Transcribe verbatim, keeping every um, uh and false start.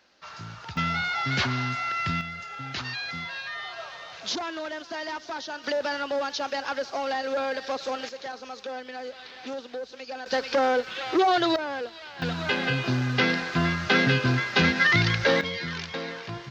John know them style of fashion, play by the number one champion of this online world. The first one, Mister Casumas girl, me not use boots, me gonna take girl round the world.